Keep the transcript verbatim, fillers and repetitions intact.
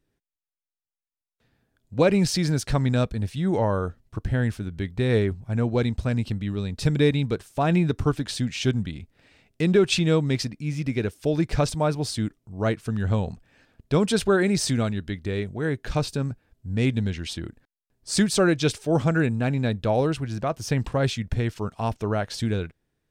Wedding season is coming up, and if you are preparing for the big day, I know wedding planning can be really intimidating, but finding the perfect suit shouldn't be. Indochino makes it easy to get a fully customizable suit right from your home. Don't just wear any suit on your big day, wear a custom made-to-measure suit. Suits start at just four hundred ninety-nine dollars, which is about the same price you'd pay for an off-the-rack suit at a